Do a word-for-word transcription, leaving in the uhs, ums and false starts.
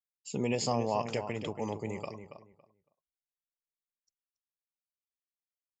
すみれさんは逆にどこの国が？